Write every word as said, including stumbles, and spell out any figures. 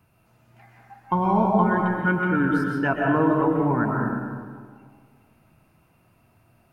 All aren't hunters that blow the horn.